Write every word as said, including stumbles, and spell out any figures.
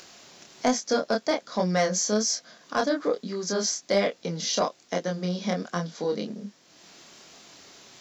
As the attack commences, other road users stared in shock at the mayhem unfolding.